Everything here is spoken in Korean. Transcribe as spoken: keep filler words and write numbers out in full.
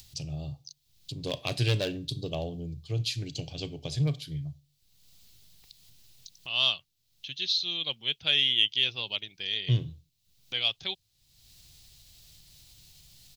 있잖아. 좀 더 아드레날린 좀 더 나오는 그런 취미를 좀 가져볼까 생각 중이야. 아, 주짓수나 무에타이 얘기해서 말인데 응. 내가 태국